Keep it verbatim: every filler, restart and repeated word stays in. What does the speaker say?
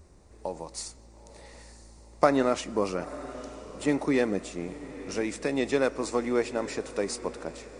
owoc. Panie nasz i Boże, dziękujemy Ci, że i w tę niedzielę pozwoliłeś nam się tutaj spotkać.